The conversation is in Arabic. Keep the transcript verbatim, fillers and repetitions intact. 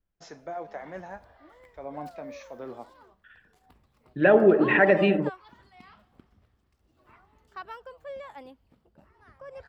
مناسب بقى وتعملها طالما انت مش فاضلها. لو الحاجه دي